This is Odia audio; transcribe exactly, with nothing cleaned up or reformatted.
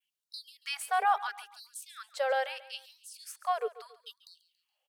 ଦେଶର ଅଧିକାଂଶ ଅଞ୍ଚଳରେ ଏହି ଶୁଷ୍କ ଋତୁ